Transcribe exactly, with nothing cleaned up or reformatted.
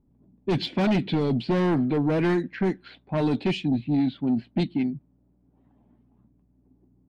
It's funny to observe the rhetoric tricks politicians use when speaking.